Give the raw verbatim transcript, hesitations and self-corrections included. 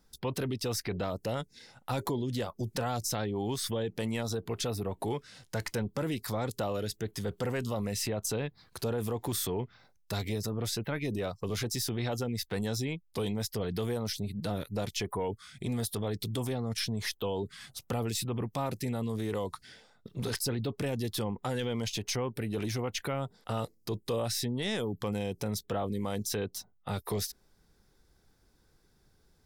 spotrebiteľské dáta, ako ľudia utrácajú svoje peniaze počas roku, tak ten prvý kvartál, respektíve prvé dva mesiace, ktoré v roku sú, tak je to proste tragédia, lebo všetci sú vyhádzaní z peňazí, to investovali do vianočných dar- darčekov, investovali to do vianočných štol, spravili si dobrú party na nový rok, chceli dopriať deťom a neviem ešte čo, príde lyžovačka a toto asi nie je úplne ten správny mindset, ako